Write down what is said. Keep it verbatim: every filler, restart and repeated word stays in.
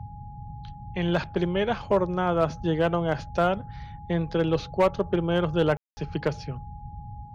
En las primeras jornadas llegaron a estar entre los cuatro primeros de la clasificación.